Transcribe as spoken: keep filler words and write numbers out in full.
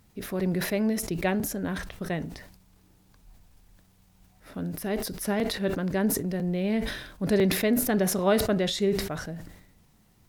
die vor dem Gefängnis die ganze Nacht brennt. Von Zeit zu Zeit hört man ganz in der Nähe unter den Fenstern das Räuspern der Schildwache.